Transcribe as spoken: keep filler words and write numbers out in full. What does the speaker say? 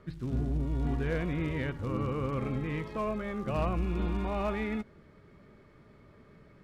Stod den i ett hörn liksom en gammal in